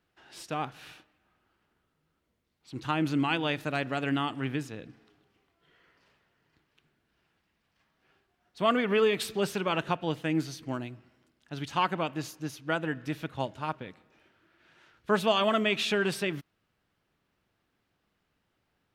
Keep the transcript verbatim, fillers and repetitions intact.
stuff. Some times in my life that I'd rather not revisit. So I want to be really explicit about a couple of things this morning as we talk about this, this rather difficult topic. First of all, I want to make sure to say